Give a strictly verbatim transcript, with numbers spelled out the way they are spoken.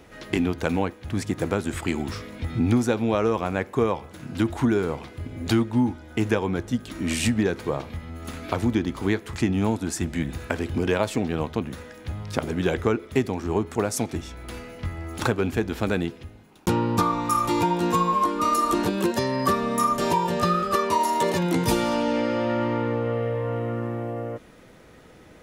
et notamment avec tout ce qui est à base de fruits rouges. Nous avons alors un accord de couleurs, de goût et d'aromatique jubilatoire. À vous de découvrir toutes les nuances de ces bulles, avec modération bien entendu, car l'abus d'alcool est dangereux pour la santé. Très bonne fête de fin d'année.